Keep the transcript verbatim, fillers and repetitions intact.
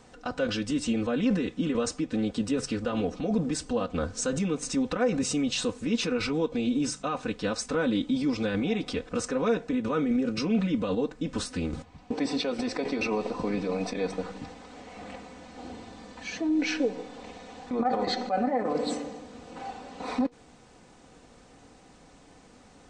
А также дети-инвалиды или воспитанники детских домов могут бесплатно. С одиннадцати утра и до семи часов вечера животные из Африки, Австралии и Южной Америки раскрывают перед вами мир джунглей, болот и пустынь. Ты сейчас здесь каких животных увидел интересных? Шиншиллы. Мартышка понравилась.